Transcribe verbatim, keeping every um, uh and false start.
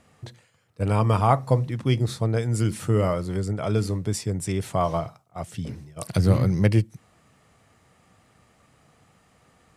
Der Name Haag kommt übrigens von der Insel Föhr. Also wir sind alle so ein bisschen Seefahrer-affin. Ja. Also Medit-